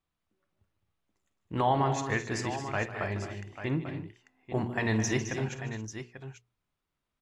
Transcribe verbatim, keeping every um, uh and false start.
Norman stellte sich breitbeinig hin, um einen sicheren